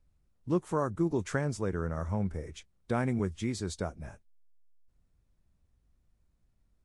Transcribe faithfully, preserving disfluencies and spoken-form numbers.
Look for our Google Translator in our homepage, dining with jesus dot net.